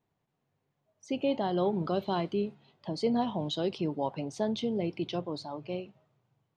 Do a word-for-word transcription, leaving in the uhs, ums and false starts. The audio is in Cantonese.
司機大佬唔該快啲，頭先喺洪水橋和平新村里跌咗部手機